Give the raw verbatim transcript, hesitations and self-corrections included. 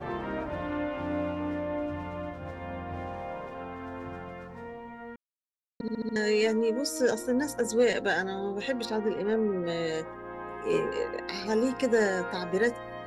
يعني بص، اصل الناس اذواق بقى، انا ما بحبش عادل امام. آه، آه، عليه كده تعبيرات